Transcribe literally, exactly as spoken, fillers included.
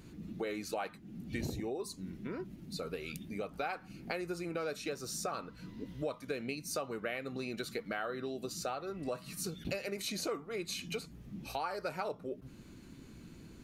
where he's like, this yours? Mm-hmm. So they you got that. And he doesn't even know that she has a son. What, did they meet somewhere randomly and just get married all of a sudden? Like, it's a, and, and if she's so rich, just hire the help.